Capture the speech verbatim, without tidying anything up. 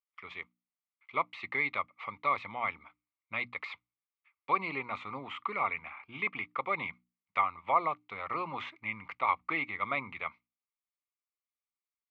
näitlusi. Lapsi köidab fantaasiamaailm. Näiteks Ponilinnas on uus külaline, Liblika poni. Ta on vallatu ja rõõmus ning tahab kõigiga mängida.